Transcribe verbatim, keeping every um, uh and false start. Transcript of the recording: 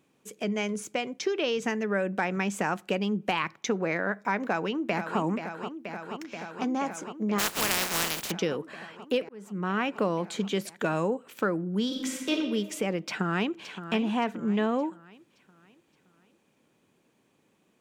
and then spend two days on the road by myself getting back to where I'm going, back going, home. Back going, back home. And that's going, not what I wanted to do. It was my goal to just go for weeks and weeks at a time and have no